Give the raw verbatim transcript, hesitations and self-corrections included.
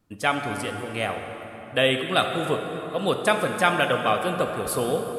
phần trăm thuộc diện hộ nghèo. Đây cũng là khu vực có một trăm phần trăm là đồng bào dân tộc thiểu số.